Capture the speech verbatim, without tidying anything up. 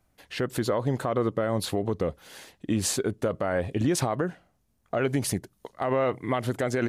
Schöpf ist auch im Kader dabei und Swoboda ist dabei. Elias Habel allerdings nicht. Aber Manfred, ganz ehrlich,